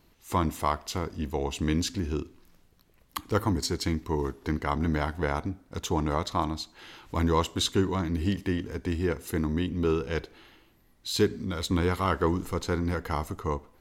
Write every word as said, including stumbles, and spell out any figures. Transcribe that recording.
for en faktor i vores menneskelighed. Der kom jeg til at tænke på Den gamle mærk verden af Tor Nørretranders, hvor han jo også beskriver en hel del af det her fænomen med, at selv altså når jeg rækker ud for at tage den her kaffekop,